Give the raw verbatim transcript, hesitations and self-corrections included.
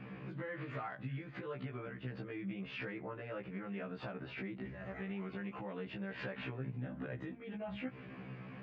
It's very bizarre. Do you feel like you have a better chance of maybe being straight one day? Like if you're on the other side of the street, did that have any, was there any correlation there sexually? No, but I did meet an Australian.